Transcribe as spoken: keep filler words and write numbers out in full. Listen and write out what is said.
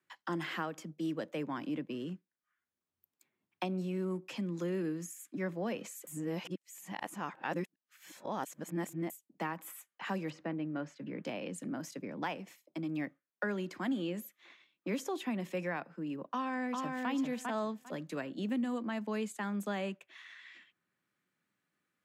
on how to be what they want you to be. And you can lose your voice. That's how you're spending most of your days and most of your life. And in your early twenties, you're still trying to figure out who you are, to find yourself. Like, do I even know what my voice sounds like?